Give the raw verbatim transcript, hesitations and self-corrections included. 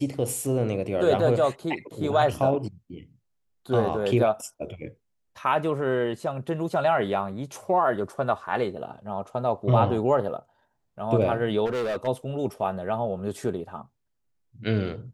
基特斯的那个地儿，对对，然后叫 Key 泰 Key 国还 West，超级近啊对对，，Key 叫 West，对，它就是像珍珠项链儿一样，一串儿就穿到海里去了，然后穿到古巴对嗯，过去了，然后它对，是由这个高速公路穿的，然后我们就去了一趟。嗯。